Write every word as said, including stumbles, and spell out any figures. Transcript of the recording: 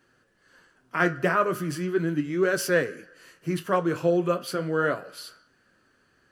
I doubt if he's even in the U S A. He's probably holed up somewhere else.